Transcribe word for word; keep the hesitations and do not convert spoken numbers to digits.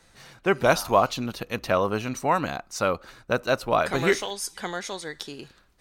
They're best yeah. watched in, t- in television format, so that that's why. Commercials, but here, commercials are key.